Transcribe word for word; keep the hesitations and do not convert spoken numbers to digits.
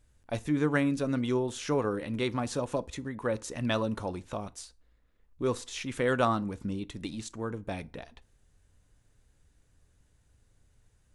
I threw the reins on the mule's shoulder and gave myself up to regrets and melancholy thoughts, whilst she fared on with me to the eastward of Baghdad.